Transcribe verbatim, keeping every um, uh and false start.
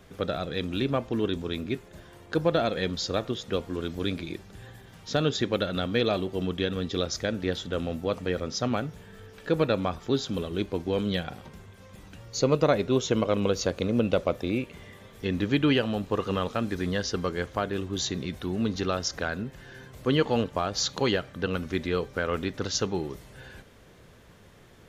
kepada R M lima puluh ribu ringgit kepada R M seratus dua puluh ribu ringgit. Sanusi pada enam Mei lalu kemudian menjelaskan dia sudah membuat bayaran saman kepada Mahfuz melalui peguamnya. Sementara itu, Semakan Malaysia kini mendapati individu yang memperkenalkan dirinya sebagai Fadil Husin itu menjelaskan penyokong PAS koyak dengan video parodi tersebut.